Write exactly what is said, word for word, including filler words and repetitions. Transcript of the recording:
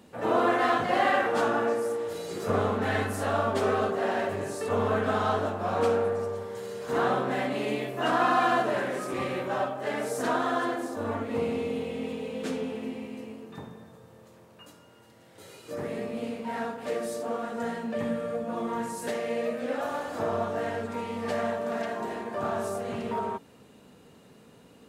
Born out their hearts to romance a world that is torn all apart. How many fathers gave up their sons for me? Ringing out gifts for the newborn Savior, all that we have and their costly.